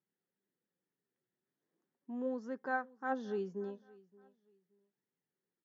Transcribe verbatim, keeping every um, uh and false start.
музыка о жизни